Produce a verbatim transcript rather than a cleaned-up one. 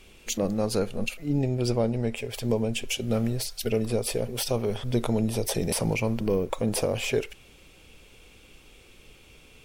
Na, na zewnątrz. Innym wyzwaniem, jakie w tym momencie przed nami jest realizacja ustawy dekomunizacyjnej samorządu do końca sierpnia.